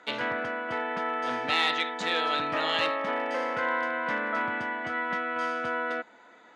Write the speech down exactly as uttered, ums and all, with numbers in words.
The magic to anoint.